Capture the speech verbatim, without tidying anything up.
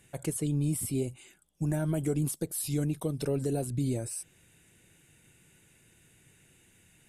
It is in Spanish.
a que se inicie una mayor inspección y control de las vías.